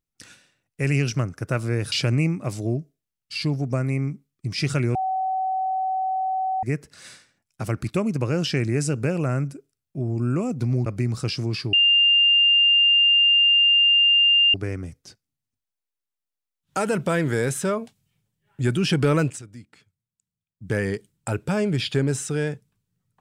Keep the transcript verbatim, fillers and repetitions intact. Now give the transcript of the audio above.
אלי הירשמן כתב, שנים עברו, שוב ובנים המשיכה להיות אבל פתאום התברר שאליעזר ברלנד הוא לא הדמות רבים חשבו שהוא הוא באמת. עד אלפיים ועשר ידעו שברלנד צדיק. ב-אלפיים ושתים עשרה